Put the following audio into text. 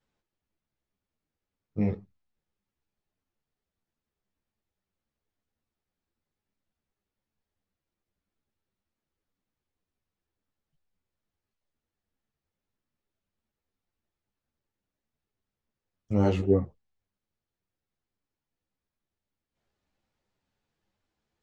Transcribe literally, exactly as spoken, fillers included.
Mm. Ouais, je vois.